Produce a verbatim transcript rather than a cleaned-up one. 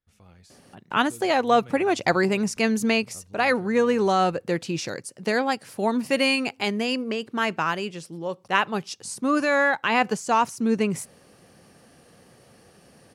Honestly, I love pretty much everything Skims makes, but I really love their t-shirts. They're like form-fitting and they make my body just look that much smoother. I have the soft smoothing